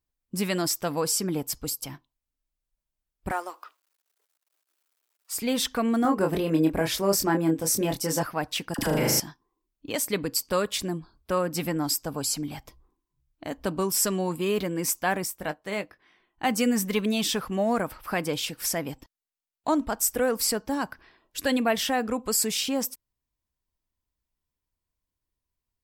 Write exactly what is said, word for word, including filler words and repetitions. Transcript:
девяносто восемь лет спустя. Пролог. Слишком много времени прошло с момента смерти захватчика Торреса. Если быть точным, то девяносто восемь лет. Это был самоуверенный старый стратег, один из древнейших моров, входящих в совет. Он подстроил все так, что небольшая группа существ